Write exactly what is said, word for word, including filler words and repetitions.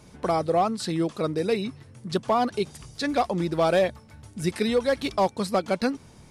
ਪੜਾਅ ਦੌਰਾਨ ਸਹਿਯੋਗ ਕਰਨ ਦੇ ਲਈ ਜਾਪਾਨ ਇੱਕ ਚੰਗਾ ਉਮੀਦਵਾਰ ਹੈ। ਜ਼ਿਕਰਯੋਗ ਹੈ ਕਿ ਔਕਸ ਦਾ ਗਠਨ